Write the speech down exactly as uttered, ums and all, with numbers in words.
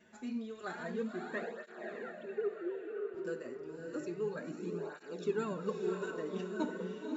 seen you like, are you prepared older than you? Because you look like eighteen, your children will look older than you.